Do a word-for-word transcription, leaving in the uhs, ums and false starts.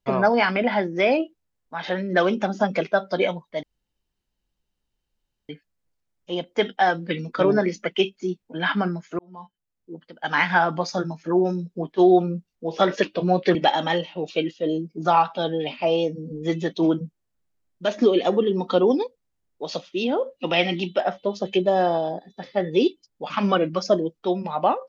اه. ناوي اعملها ازاي، عشان لو انت مثلا كلتها بطريقه مختلفه. هي بتبقى بالمكرونه مم. الاسباجيتي واللحمه المفرومه، وبتبقى معاها بصل مفروم وتوم وصلصه طماطم بقى، ملح وفلفل زعتر ريحان زيت زيتون. بسلق الاول المكرونه واصفيها، وبعدين اجيب بقى في طاسه كده، اسخن زيت واحمر البصل والثوم مع بعض.